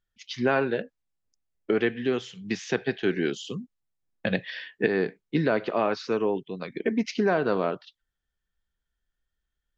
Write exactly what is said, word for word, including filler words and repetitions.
bitkilerle örebiliyorsun. Bir sepet örüyorsun. Hani e, illaki ağaçlar olduğuna göre bitkiler de vardır.